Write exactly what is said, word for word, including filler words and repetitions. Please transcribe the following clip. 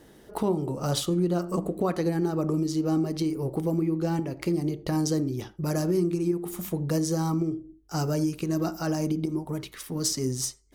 Congo asuubira okukwatagana n'abaduumizi b'amagye okuva mu Uganda, Kenya ne Tanzania balabe engeri y'okufufuggazaamu abayeekera ba Allied Democratic Forces